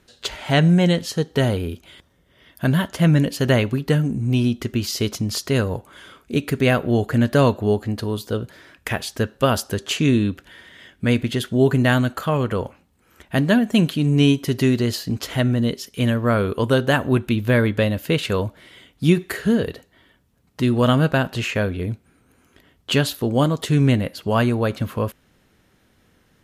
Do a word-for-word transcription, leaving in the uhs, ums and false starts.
ten minutes a day. And that ten minutes a day, we don't need to be sitting still. It could be out walking a dog, walking towards the, catch the bus, the tube, maybe just walking down a corridor. And don't think you need to do this in ten minutes in a row, although that would be very beneficial. You could do what I'm about to show you just for one or two minutes while you're waiting for a